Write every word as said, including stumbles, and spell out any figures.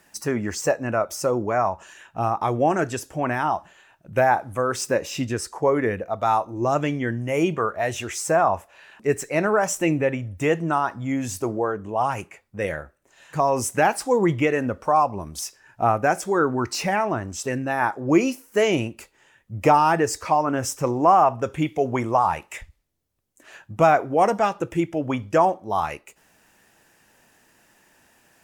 Too, you're setting it up so well. Uh, I want to just point out that verse that she just quoted about loving your neighbor as yourself. It's interesting that he did not use the word like there, because that's where we get into problems. Uh, that's where we're challenged in that we think God is calling us to love the people we like. But what about the people we don't like?